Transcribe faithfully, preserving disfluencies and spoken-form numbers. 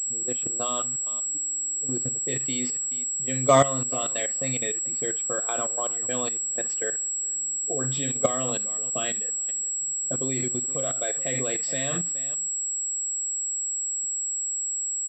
musicians on. It was in the fifties. Jim Garland's on there singing it. If you search for "I Don't Want Your Millions, Mister" or Jim Garland, you'll find it. I believe it was put up by Peg Leg Sam.